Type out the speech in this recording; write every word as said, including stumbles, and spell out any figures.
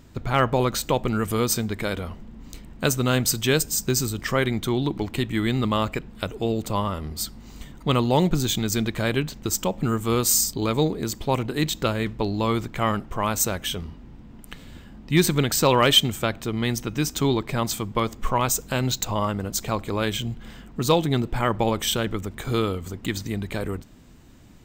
The parabolic stop and reverse indicator. As the name suggests, this is a trading tool that will keep you in the market at all times. When a long position is indicated, the stop and reverse level is plotted each day below the current price action. The use of an acceleration factor means that this tool accounts for both price and time in its calculation, resulting in the parabolic shape of the curve that gives the indicator